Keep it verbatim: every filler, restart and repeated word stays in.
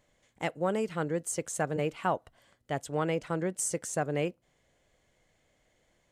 at one eight hundred six seven eight HELP. That's one eight hundred six seven eight